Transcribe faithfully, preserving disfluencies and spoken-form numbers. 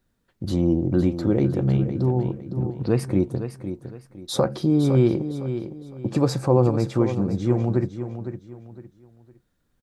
de leitura e também do, do, da escrita. Só que o que você falou realmente hoje em dia, o mundo ele